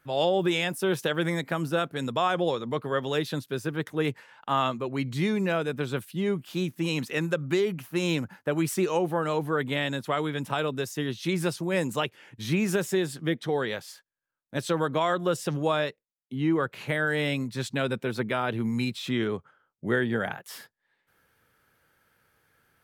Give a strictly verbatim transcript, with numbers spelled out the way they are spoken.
all the answers to everything that comes up in the Bible or the book of Revelation specifically, um, but we do know that there's a few key themes. And the big theme that we see over and over again, that's why we've entitled this series, Jesus Wins. Like, Jesus is victorious. And so regardless of what you are carrying, just know that there's a God who meets you where you're at.